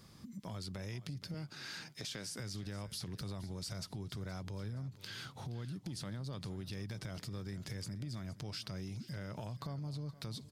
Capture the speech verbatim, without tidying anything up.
az beépítve, és ez, ez ugye abszolút az angol-szász kultúrából jön, hogy bizony az adóügyeidet el tudod intézni, bizony a postai alkalmazott az